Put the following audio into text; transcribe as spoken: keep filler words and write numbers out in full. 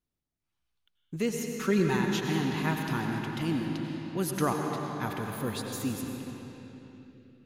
This pre-match and halftime entertainment was dropped after the first season.